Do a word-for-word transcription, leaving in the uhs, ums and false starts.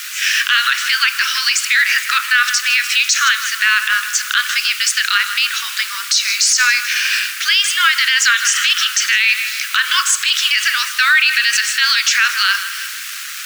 Um, I feel like the Holy Spirit has gotten after me a few times about um, some unforgiveness that I've been holding on to. So please know that as I'm speaking today, I'm not speaking as an authority, but as a fellow traveller.